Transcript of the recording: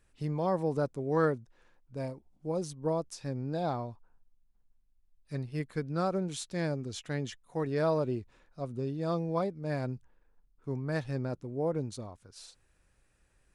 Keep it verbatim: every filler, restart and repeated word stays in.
He marveled at the word that was brought to him now, and he could not understand the strange cordiality of the young white man who met him at the warden's office.